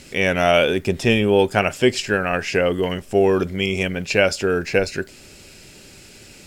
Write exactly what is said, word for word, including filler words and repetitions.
and uh, the continual kind of fixture in our show going forward with me, him, and Chester. Chester